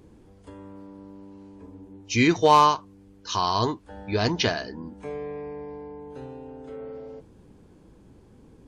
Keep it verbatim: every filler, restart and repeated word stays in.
菊花，唐·元稹。